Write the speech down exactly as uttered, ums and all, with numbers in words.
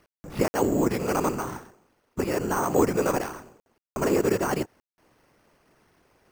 ഒരുങ്ങണമെന്ന് നാം ഒരുങ്ങുന്നവരാ. നമ്മൾ ഏതൊരു കാര്യം